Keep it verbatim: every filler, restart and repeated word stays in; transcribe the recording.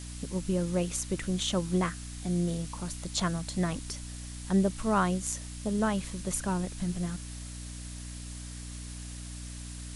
It will be a race between Chauvelin and me across the channel tonight, and the prize, the life of the Scarlet Pimpernel.